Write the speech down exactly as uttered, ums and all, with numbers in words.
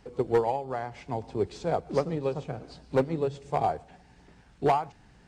that we're all rational to accept. Let me list, let me list five. Log